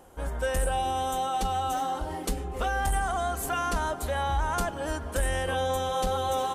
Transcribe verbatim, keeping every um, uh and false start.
तेरा